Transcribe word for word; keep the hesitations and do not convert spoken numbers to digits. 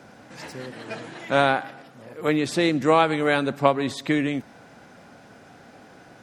Uh, when you see him driving around the property, scooting.